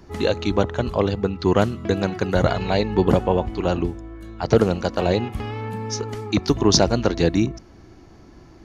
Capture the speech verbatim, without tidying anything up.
diakibatkan oleh benturan dengan kendaraan lain beberapa waktu lalu. Atau dengan kata lain, itu kerusakan terjadi